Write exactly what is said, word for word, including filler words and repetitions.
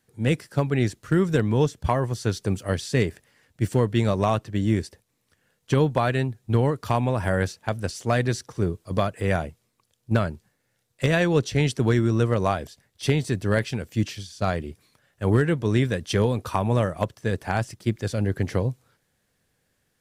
make companies prove their most powerful systems are safe before being allowed to be used. Joe Biden nor Kamala Harris have the slightest clue about A I. None. A I will change the way we live our lives, change the direction of future society. And we're to believe that Joe and Kamala are up to the task to keep this under control?